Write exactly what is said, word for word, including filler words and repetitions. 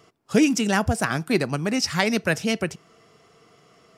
เฮ้ยจริงๆแล้วภาษาอังกฤษมันไม่ได้ใช้ในประเทศประเทศ